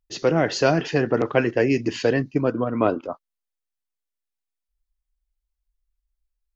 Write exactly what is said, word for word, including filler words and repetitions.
L-isparar sar f'erba' lokalitajiet differenti madwar Malta.